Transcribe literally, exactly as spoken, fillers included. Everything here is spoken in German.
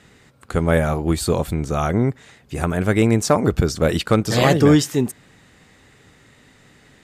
können wir ja ruhig so offen sagen, wir haben einfach gegen den Zaun gepisst, weil ich konnte es naja, auch nicht durch mehr. Den